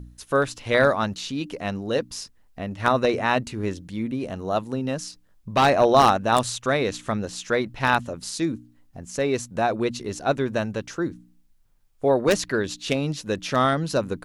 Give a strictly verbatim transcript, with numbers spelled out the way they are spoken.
First, hair on cheek and lips, and how they add to his beauty and loveliness. By Allah, thou strayest from the straight path of sooth, and sayest that which is other than the truth. For whiskers change the charms of the